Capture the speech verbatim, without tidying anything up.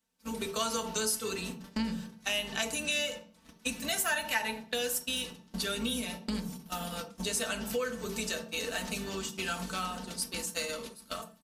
through because of the story. mm. and I think ये इतने सारे कैरेक्टर्स की जर्नी है, mm. uh, जैसे अनफोल्ड होती जाती है. आई थिंक वो श्री राम का जो स्पेस है उसका